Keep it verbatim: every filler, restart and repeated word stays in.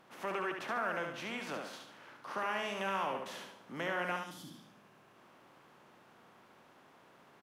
for the return of Jesus, crying out, Maranatha.